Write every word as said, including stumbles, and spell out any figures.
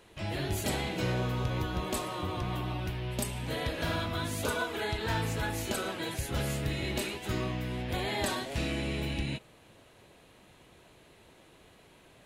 El Señor derrama sobre las naciones su espíritu. He aquí.